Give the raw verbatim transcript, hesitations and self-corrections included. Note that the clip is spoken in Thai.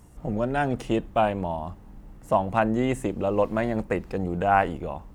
ผมก็นั่งคิดไปหมอสองพันยี่สิบแล้วรถไม่ยังติดกันอยู่ได้อีกเหรอ